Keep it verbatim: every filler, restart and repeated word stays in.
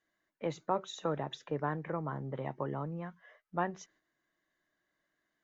Els pocs sòrabs que van romandre a Polònia van ser